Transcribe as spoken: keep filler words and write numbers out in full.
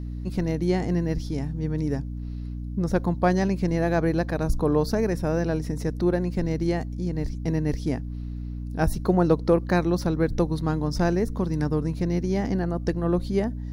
Ingeniería en Energía. Bienvenida. Nos acompaña la ingeniera Gabriela Carrasco Loza, egresada de la licenciatura en Ingeniería y Ener- en Energía, así como el doctor Carlos Alberto Guzmán González, coordinador de Ingeniería en Nanotecnología